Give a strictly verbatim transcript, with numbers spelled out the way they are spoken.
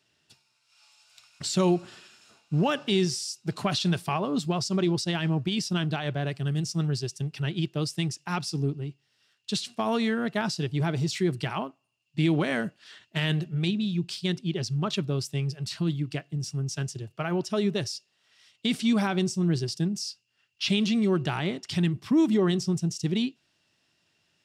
So what is the question that follows? Well, somebody will say, I'm obese and I'm diabetic and I'm insulin resistant. Can I eat those things? Absolutely. Just follow uric acid. If you have a history of gout, be aware. And maybe you can't eat as much of those things until you get insulin sensitive. But I will tell you this, if you have insulin resistance, changing your diet can improve your insulin sensitivity